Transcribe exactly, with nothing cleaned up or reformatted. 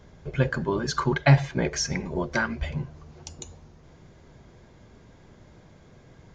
applicable is called F-mixing or damping.